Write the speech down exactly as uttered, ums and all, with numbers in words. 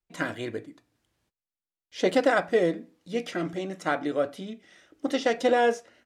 تغییر بدید. شرکت اپل یک کمپین تبلیغاتی متشکل از